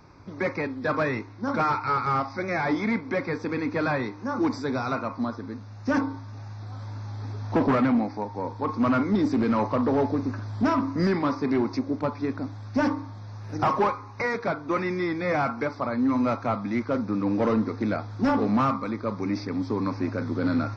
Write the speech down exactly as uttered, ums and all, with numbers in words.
beke dabaye ka a fenge a yiri beke sebeni kelaye o tisega ala ka kuma sebeni ko Qur'an mo fo ko o tumana min sebena o ka dogo ko tika min ma sebe o ti ko papier kan ako e ka doni ni ne ya be fara nyonga ka bli ka dundu ngoro njokila o ma bali ka boli shemuso no fi ka dugana na